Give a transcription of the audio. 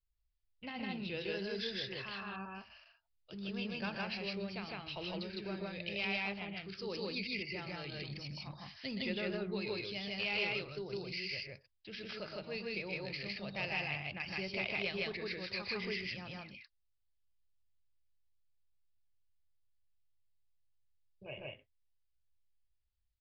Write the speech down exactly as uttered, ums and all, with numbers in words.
那你觉得就是它，因为你刚才说你想讨论就是关于 A I 发展出自我意识这样的一种情况，那你觉得如果有一天 A I 有自我意识，就是可能会给我们的生活带来哪些改变，或者说它会是什么样的呀？对。